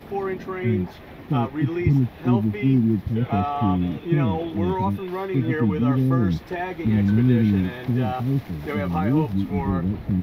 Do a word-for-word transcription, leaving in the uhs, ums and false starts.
four inch range, uh, released healthy. Um, you know, we're off and running here with our first tagging expedition, and uh, we have high hopes for